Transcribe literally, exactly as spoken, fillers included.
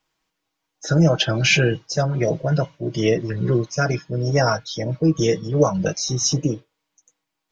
曾有尝试将有关的蝴蝶引入加利福尼亚甜灰蝶以往的栖息地。